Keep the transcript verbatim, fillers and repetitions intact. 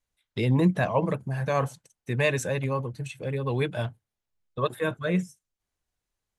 لان انت عمرك ما هتعرف تمارس اي رياضه وتمشي في اي رياضه ويبقى ارتباط فيها كويس.